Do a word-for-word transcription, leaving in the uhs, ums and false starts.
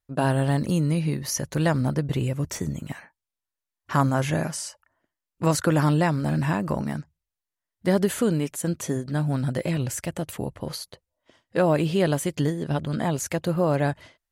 bäraren inne i huset och lämnade brev och tidningar. Hanna rös. Vad skulle han lämna den här gången? Det hade funnits en tid när hon hade älskat att få post. Ja, i hela sitt liv hade hon älskat att höra